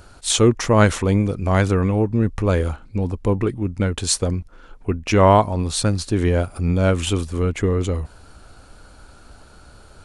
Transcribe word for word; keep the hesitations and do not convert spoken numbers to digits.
so trifling that neither an ordinary player nor the public would notice them, would jar on the sensitive ear and nerves of the virtuoso.